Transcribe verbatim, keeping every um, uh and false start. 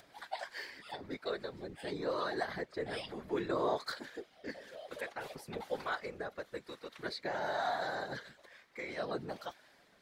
Sabi ko naman sa'yo, lahat yan nabubulok. Pagkatapos mo kumain, dapat nagtututbrush ka. Kaya wag nang